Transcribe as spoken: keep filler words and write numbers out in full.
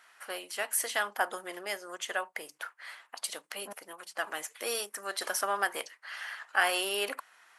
Falei, já que você já não tá dormindo mesmo, vou tirar o peito. Aí tirei o peito, falei, não vou te dar mais peito, vou te dar só mamadeira. Aí ele